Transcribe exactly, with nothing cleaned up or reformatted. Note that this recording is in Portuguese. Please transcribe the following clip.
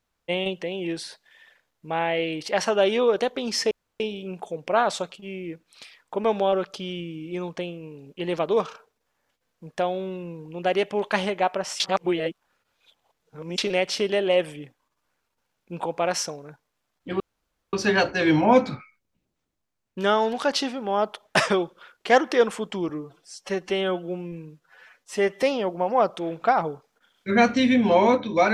Tem, tem isso. Mas essa daí eu até pensei em comprar, só que como eu moro aqui e não tem elevador, então não daria pra eu carregar pra cima. E aí, o Midnight ele é leve em comparação, né? E você já teve moto? Não, nunca tive moto. Eu quero ter no futuro. Você tem algum. Você tem alguma moto ou um carro? Eu já tive moto, várias